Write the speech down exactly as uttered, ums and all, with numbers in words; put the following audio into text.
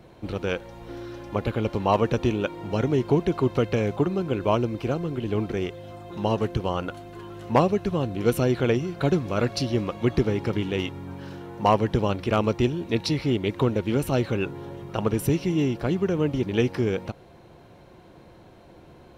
மட்டக்களப்பு மாவட்டத்தில் வறுமை கோட்டுக்குட்பட்ட குடும்பங்கள் வாழும் கிராமங்களில் ஒன்றே மாவட்டுவான். மாவட்டுவான் விவசாயிகளை கடும் வறட்சியும் விட்டு வைக்கவில்லை. மாவட்டுவான் கிராமத்தில் நெற்றிகை மேற்கொண்ட விவசாயிகள் தமது செய்கையை கைவிட வேண்டிய நிலைக்கு